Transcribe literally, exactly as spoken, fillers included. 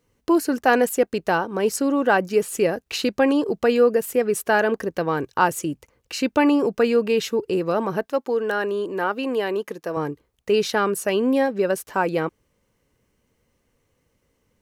टीपु सुल्तानस्य पिता मैसूरुराज्यस्य क्षिपणि उपयोगस्य विस्तारं कृतवान् आसीत्, क्षिपणि उपयोगेषु एव महत्त्वपूर्णानि नावीन्यानि कृतवान्, तेषां सैन्य व्यवस्थायाम्।